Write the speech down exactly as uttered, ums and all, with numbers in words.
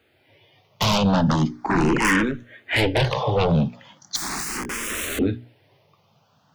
Ai mà bị quỷ ám hay bắt hồn